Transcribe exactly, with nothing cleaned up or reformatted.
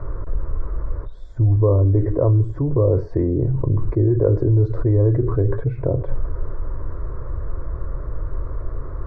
Suva liegt am Suva-See und gilt als industriell geprägte Stadt.